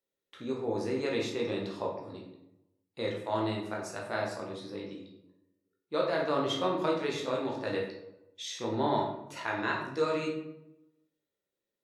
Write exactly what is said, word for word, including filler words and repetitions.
توی حوزه یه رشته رو انتخاب کنید، عرفان، فلسفه است، حالا چیزای دیگه، یا در دانشگاه میخواید رشته‌های مختلف، شما طمع دارید